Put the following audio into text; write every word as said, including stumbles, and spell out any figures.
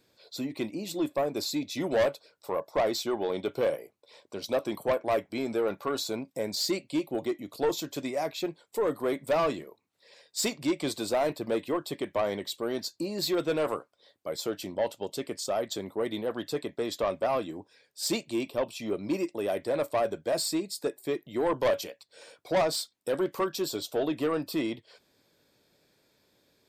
so you can easily find the seats you want for a price you're willing to pay. There's nothing quite like being there in person, and SeatGeek will get you closer to the action for a great value. SeatGeek is designed to make your ticket buying experience easier than ever. By searching multiple ticket sites and grading every ticket based on value, SeatGeek helps you immediately identify the best seats that fit your budget. Plus, every purchase is fully guaranteed,